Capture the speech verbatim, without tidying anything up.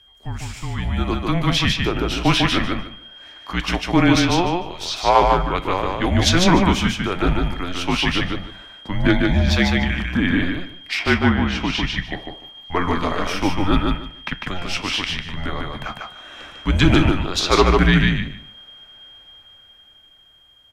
굴 수 있는 어떤 것이 있다는 소식은 그 조건에서 사고를 받아 영생을 얻을 수 있다는 그런 소식은 분명히 인생 일대의 최고의 소식이고 말로 다 알 수 없는 깊은 소식이 분명합니다. 문제는 사람들이